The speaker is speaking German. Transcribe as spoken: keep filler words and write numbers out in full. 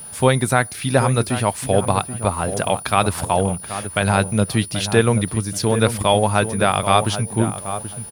vorhin gesagt, viele vorhin haben natürlich gesagt, auch Vorbehalte, auch, auch gerade Frauen, auch gerade weil halt natürlich die Stellung, die Position der Frau halt in der arabischen Kultur